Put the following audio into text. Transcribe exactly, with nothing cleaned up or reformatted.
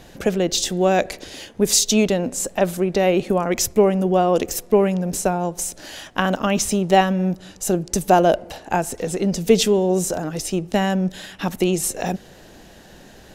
Privileged to work with students every day who are exploring the world, exploring themselves, and I see them sort of develop as, as individuals, and I see them have these uh,